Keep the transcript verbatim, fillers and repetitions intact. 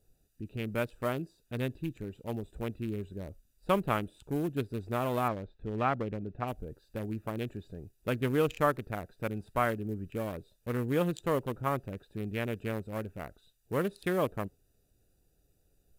became best friends, and then teachers almost twenty years ago. Sometimes school just does not allow us to elaborate on the topics that we find interesting, like the real shark attacks that inspired the movie Jaws, or the real historical context to Indiana Jones artifacts. Where does serial come